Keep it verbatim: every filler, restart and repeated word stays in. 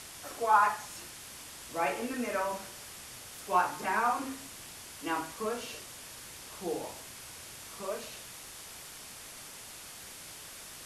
squats, right in the middle, squat down, now push, pull, push,